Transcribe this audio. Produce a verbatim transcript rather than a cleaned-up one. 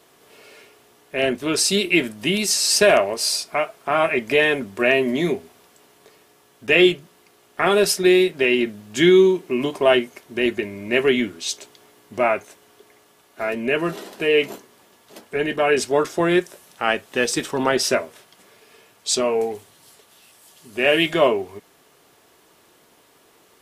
And we'll see if these cells are, are again brand new. They honestly, they do look like they've been never used, but I never take anybody's word for it. I test it for myself. So there we go.